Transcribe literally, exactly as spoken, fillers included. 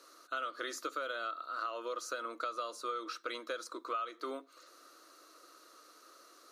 Áno, Christopher Halvorsen ukázal svoju šprinterskú kvalitu.